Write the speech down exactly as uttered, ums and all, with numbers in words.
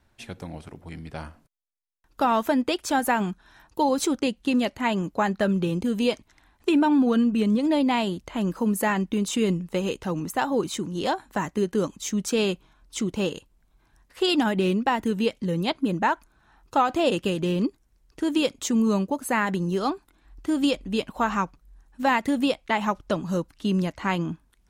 Có phân tích cho rằng, cố Chủ tịch Kim Nhật Thành quan tâm đến thư viện vì mong muốn biến những nơi này thành không gian tuyên truyền về hệ thống xã hội chủ nghĩa và tư tưởng chu chê, chủ thể. Khi nói đến ba thư viện lớn nhất miền Bắc, có thể kể đến Thư viện Trung ương Quốc gia Bình Nhưỡng, Thư viện Viện Khoa học và Thư viện Đại học Tổng hợp Kim Nhật Thành.